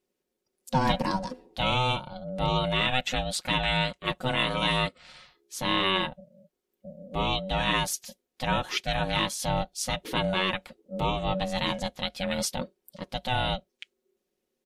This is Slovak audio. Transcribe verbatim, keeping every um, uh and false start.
To je pravda. To bolo najväčšie úskalie, ako náhle sa bol dojazd troch, štyroch jazdcov, Sepp van Mark bol vôbec rád za tretie miesto. A toto